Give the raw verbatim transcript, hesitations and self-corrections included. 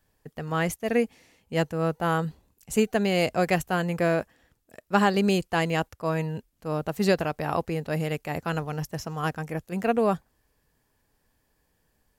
sitten maisteri. Ja tuota, siitä minä oikeastaan niin kuin vähän limittäin jatkoin tuota fysioterapiaa opintoihin, eli ekana vuonna sitten samaan aikaan kirjoittelin gradua.